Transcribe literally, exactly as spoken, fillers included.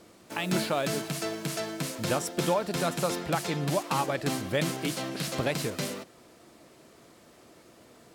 eingeschaltet. Das bedeutet, dass das Plugin nur arbeitet, wenn ich spreche.